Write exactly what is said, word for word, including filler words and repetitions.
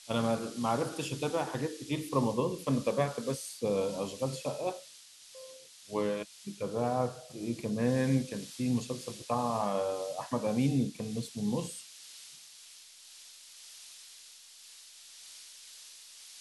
انا ما ما عرفتش اتابع حاجات كتير في رمضان، فانا تابعت بس آه، اشغال شقة. وتابعت ايه كمان، كان في مسلسل بتاع آه، احمد امين كان اسمه النص.